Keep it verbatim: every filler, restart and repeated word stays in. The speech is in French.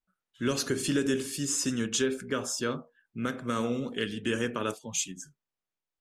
Lorsque Philadelphie signe Jeff Garcia, McMahon est libéré par la franchise.